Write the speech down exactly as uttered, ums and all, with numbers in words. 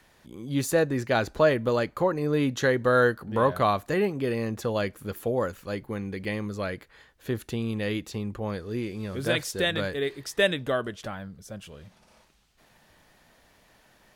you said these guys played, but like Courtney Lee, Trey Burke, Broekhoff, yeah. they didn't get in until like the fourth, like when the game was like fifteen to eighteen point lead. You know, it was deficit, an extended, but... it extended garbage time essentially.